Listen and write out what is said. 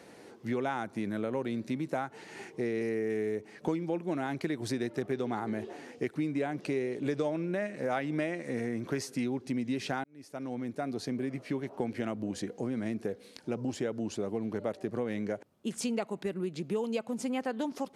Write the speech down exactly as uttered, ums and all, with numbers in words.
violati nella loro intimità eh, coinvolgono anche le cosiddette pedomame e quindi anche le donne, eh, ahimè, eh, in questi ultimi dieci anni stanno aumentando sempre di più che compiono abusi. Ovviamente l'abuso è abuso da qualunque parte provenga. Il sindaco Pierluigi Biondi ha consegnato a Don Fortunato